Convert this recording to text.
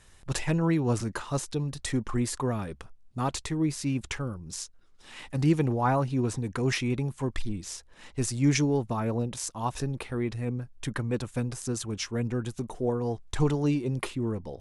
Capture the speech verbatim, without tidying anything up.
But Henry was accustomed to prescribe, not to receive terms, and even while he was negotiating for peace, his usual violence often carried him to commit offenses which rendered the quarrel totally incurable.